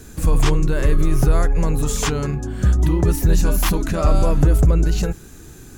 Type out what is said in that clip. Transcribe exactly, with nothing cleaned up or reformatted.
Verwunde, ey, wie sagt man so schön? Du bist nicht aus Zucker, aber wirft man dich ins